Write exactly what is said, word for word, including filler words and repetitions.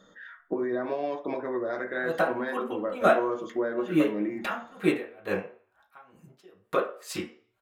pudiéramos como que volver a recrear esos Otak momentos, pun volver a hacer todos esos juegos y pañuelitos. Tanpa beda dan ang jebat sih.